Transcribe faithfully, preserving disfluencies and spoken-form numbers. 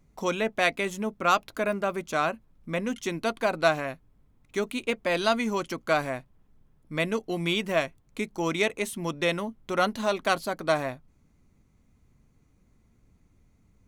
ਖੋਲੇ ਪੈਕੇਜ ਨੂੰ ਪ੍ਰਾਪਤ ਕਰਨ ਦਾ ਵਿਚਾਰ ਮੈਨੂੰ ਚਿੰਤਤ ਕਰਦਾ ਹੈ ਕਿਉਂਕਿ ਇਹ ਪਹਿਲਾਂ ਵੀ ਹੋ ਚੁੱਕਾ ਹੈ। ਮੈਨੂੰ ਉਮੀਦ ਹੈ ਕਿ ਕੋਰੀਅਰ ਇਸ ਮੁੱਦੇ ਨੂੰ ਤੁਰੰਤ ਹੱਲ ਕਰ ਸਕਦਾ ਹੈ।